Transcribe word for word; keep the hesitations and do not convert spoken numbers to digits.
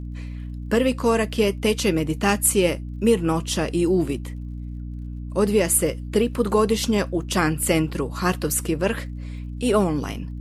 Prvi korak je tečaj meditacije, mirnoća i uvid. Odvija se tri put godišnje u Chan centru Hartovski vrh i online.